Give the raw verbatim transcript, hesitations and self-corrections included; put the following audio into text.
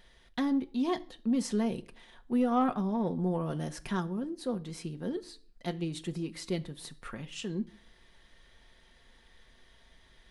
And yet, Miss Lake, we are all more or less cowards or deceivers, at least to the extent of suppression.